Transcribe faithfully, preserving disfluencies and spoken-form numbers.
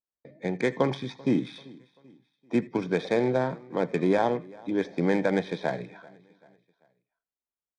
En què consisteix? Tipus de senda, material i vestimenta necessària.